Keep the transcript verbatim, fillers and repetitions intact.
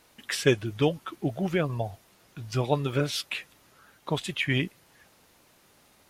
Il succède donc au gouvernement Drnovšek constitué